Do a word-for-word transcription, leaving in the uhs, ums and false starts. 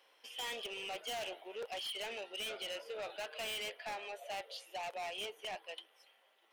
rusange mu majyaruguru ashyira mu burengerazuba bw'akarere ka Moshach zabaye zihagaritswe